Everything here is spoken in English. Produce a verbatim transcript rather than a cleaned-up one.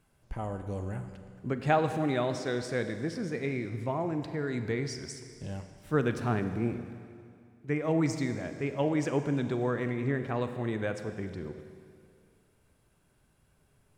power to go around. But California also said this is a voluntary basis yeah. for the time being. They always do that. They always open the door, and here in California, that's what they do.